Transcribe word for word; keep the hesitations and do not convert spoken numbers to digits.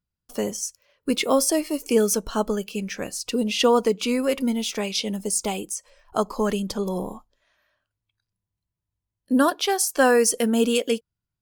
office, which also fulfills a public interest to ensure the due administration of estates according to law. Not just those immediately